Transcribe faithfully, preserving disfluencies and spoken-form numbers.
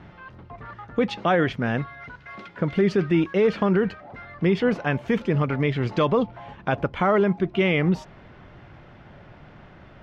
Which Irishman completed the eight hundred metres and fifteen hundred metres double at the Paralympic Games